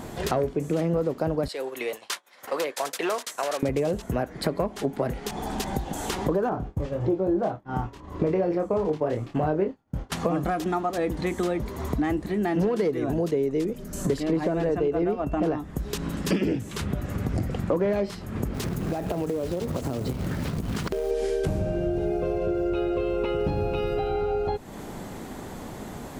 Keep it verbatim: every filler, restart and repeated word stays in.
आउ पिंटू भाई दुकान को आसिया भूल ओके कंटिलो आमर मेडिकल छक ऊपर ओके दा ठीक है दा हां मेडिकल छक ऊपर Mahavir contract number eight three to eight nine three nine मु दे दे मु दे देबी डिस्क्रिप्शन रे दे देबी हला ओके गाइस गाटा मोटी बाजर कथा हो जे